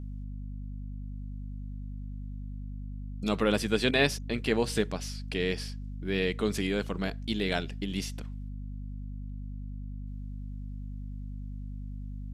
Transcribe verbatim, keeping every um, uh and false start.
No, pero la situación es en que vos sepas que es de conseguido de forma ilegal, ilícito.